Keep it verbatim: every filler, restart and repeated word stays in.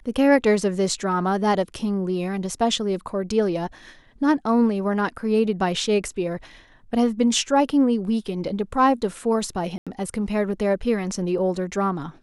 The characters of this drama, that of King Lear and especially of Cordelia, not only were not created by Shakespeare, but have been strikingly weakened and deprived of force by him as compared with their appearance in the older drama.